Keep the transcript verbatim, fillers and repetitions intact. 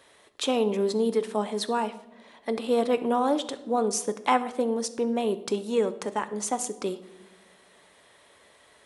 Change was needed for his wife, and he had acknowledged at once that everything must be made to yield to that necessity.